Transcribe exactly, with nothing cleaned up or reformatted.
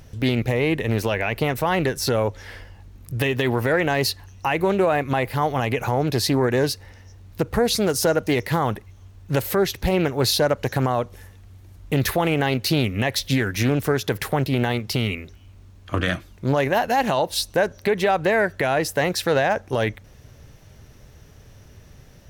being paid, and he's like, I can't find it. So they, they were very nice. I go into my account when I get home to see where it is. The person that set up the account, the first payment was set up to come out in twenty nineteen, next year, June first of twenty nineteen. Oh, damn. I'm like, that that helps. That good job there, guys. Thanks for that. Like,